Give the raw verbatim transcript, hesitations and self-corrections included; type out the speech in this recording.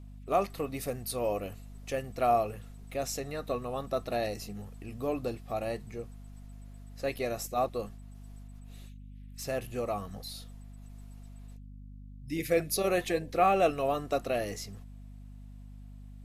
L'altro difensore centrale che ha segnato al novantatreesimo il gol del pareggio, sai chi era stato? Sergio Ramos. Difensore centrale al novantatreesimo.